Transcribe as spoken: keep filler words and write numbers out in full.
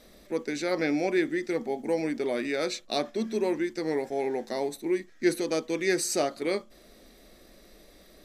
Proteja memoriei victimelor pogromului de la Iași, a tuturor victimelor Holocaustului, este o datorie sacră